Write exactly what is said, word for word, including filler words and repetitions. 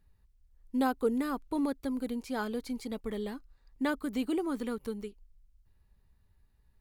నాకున్న అప్పు మొత్తం గురించి ఆలోచించినప్పుడల్లా నాకు దిగులు మొదలవుతుంది.